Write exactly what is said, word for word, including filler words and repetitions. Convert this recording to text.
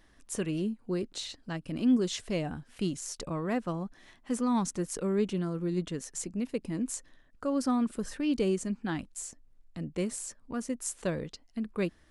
Tsuri, which, like an English fair, feast or revel, has lost its original religious significance, goes on for three days and nights, and this was its third and great.